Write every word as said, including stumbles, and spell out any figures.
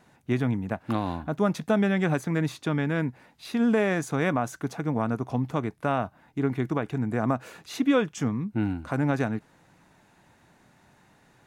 예정입니다. 어. 또한 집단 면역이 달성되는 시점에는 실내에서의 마스크 착용 완화도 검토하겠다 이런 계획도 밝혔는데 아마 십이월쯤 음. 가능하지 않을까.